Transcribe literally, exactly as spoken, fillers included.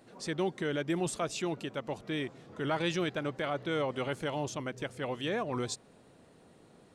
C'est donc la démonstration qui est apportée que la région est un opérateur de référence en matière ferroviaire. On le